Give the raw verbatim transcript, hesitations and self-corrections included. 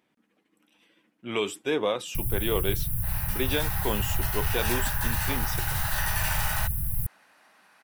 Los devas superiores brillan con su propia luz intrínseca.